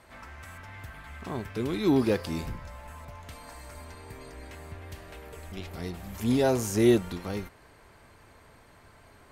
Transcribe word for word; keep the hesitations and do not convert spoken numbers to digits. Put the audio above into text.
Oh, tem o Yugi aqui. Vai vir azedo, vai.